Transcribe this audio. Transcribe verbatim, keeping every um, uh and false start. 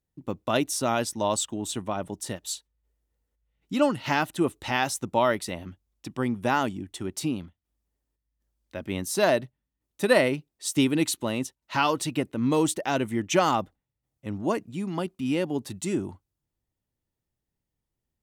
but bite-sized law school survival tips. You don't have to have passed the bar exam to bring value to a team. That being said, today, Stephen explains how to get the most out of your job and what you might be able to do